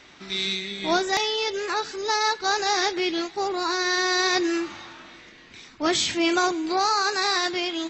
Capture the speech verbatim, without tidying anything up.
وزين أخلاقنا بالقرآن واشف مرضانا بالقرآن